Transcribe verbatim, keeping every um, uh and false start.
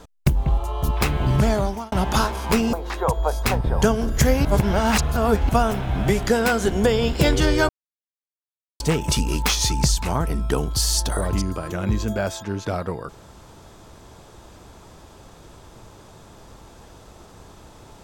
Marijuana, pot, weed, don't trade for my story fun because it may injure your. Stay T H C smart and don't start. Brought to you by Johnny's Ambassadors dot org.